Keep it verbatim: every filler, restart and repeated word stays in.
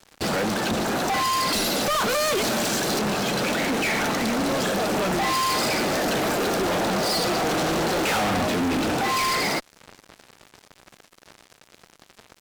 Come to me.